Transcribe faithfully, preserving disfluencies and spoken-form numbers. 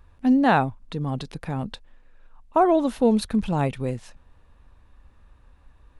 "And now," demanded the Count, "are all the forms complied with?"